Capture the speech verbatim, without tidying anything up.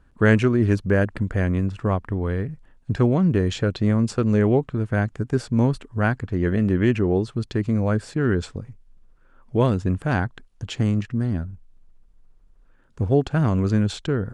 Gradually his bad companions dropped away, until one day Chatillon suddenly awoke to the fact that this most rackety of individuals was taking life seriously, was, in fact, a changed man. The whole town was in a stir.